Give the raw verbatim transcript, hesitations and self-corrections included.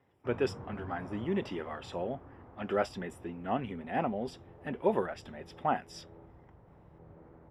But this undermines the unity of our soul, underestimates the non-human animals, and overestimates plants.